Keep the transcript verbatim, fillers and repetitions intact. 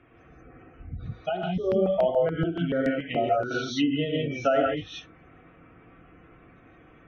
Thank you for augmented reality classes. We gain insight